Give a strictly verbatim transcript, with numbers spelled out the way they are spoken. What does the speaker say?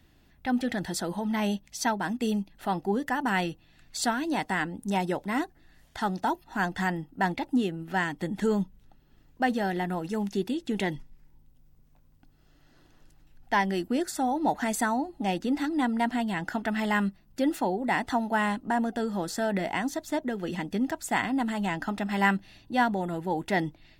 Trong chương trình thời sự hôm nay, sau bản tin, phần cuối có bài Xóa nhà tạm, nhà dột nát, thần tốc hoàn thành bằng trách nhiệm và tình thương. Bây giờ là nội dung chi tiết chương trình. Tại nghị quyết số một trăm hai mươi sáu ngày chín tháng năm năm hai nghìn không trăm hai mươi lăm, Chính phủ đã thông qua ba mươi tư hồ sơ đề án sắp xếp đơn vị hành chính cấp xã năm hai nghìn không trăm hai mươi lăm do Bộ Nội vụ trình,